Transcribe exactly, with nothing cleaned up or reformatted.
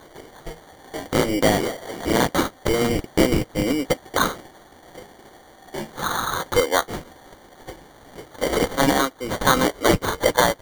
It turned out to comment like that I